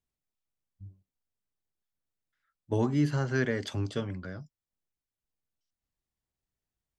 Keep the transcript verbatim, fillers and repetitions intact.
먹이 사슬의 정점인가요?